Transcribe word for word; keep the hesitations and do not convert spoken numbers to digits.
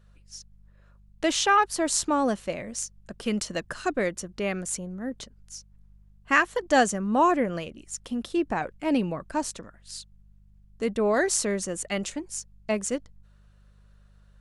The shops are small affairs, akin to the cupboards of Damascene merchants. Half a dozen modern ladies can keep out any more customers. The door serves as entrance, exit,